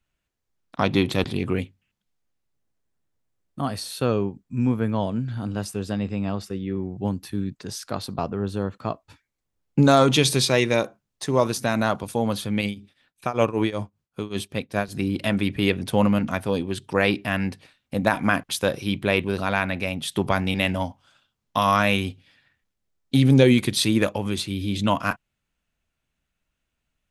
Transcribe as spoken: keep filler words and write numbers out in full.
I do totally agree. Nice. So moving on, unless there's anything else that you want to discuss about the Reserve Cup. No, just to say that two other standout performers for me, Thalo Rubio, who was picked as the M V P of the tournament. I thought he was great. And in that match that he played with Galan against Tupan Dineno, I, even though you could see that obviously he's not at